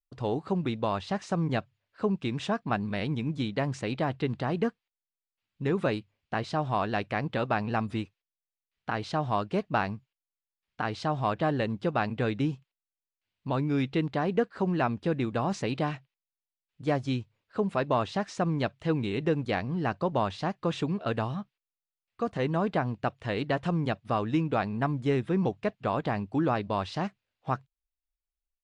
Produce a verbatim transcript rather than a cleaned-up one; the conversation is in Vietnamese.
thổ không bị bò sát xâm nhập, không kiểm soát mạnh mẽ những gì đang xảy ra trên trái đất. Nếu vậy, tại sao họ lại cản trở bạn làm việc? Tại sao họ ghét bạn? Tại sao họ ra lệnh cho bạn rời đi? Mọi người trên trái đất không làm cho điều đó xảy ra. Gia gì, không phải bò sát xâm nhập theo nghĩa đơn giản là có bò sát có súng ở đó. Có thể nói rằng tập thể đã thâm nhập vào liên đoàn năm G với một cách rõ ràng của loài bò sát, hoặc